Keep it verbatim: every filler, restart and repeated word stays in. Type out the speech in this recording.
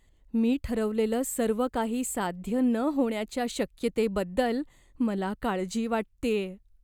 मी ठरवलेलं सर्व काही साध्य न होण्याच्या शक्यतेबद्दल मला काळजी वाटतेय.